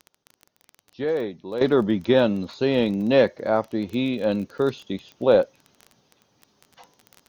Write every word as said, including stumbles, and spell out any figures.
Jade later begins seeing Nick after he and Kirsty split.